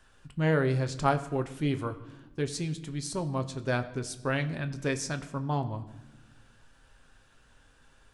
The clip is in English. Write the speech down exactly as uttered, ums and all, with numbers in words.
Mary has typhoid fever. There seems to be so much of that this spring, and they sent for Mama.